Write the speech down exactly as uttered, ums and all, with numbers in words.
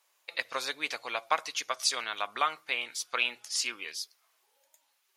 è proseguita con la partecipazione alla Blancpain Sprint Series.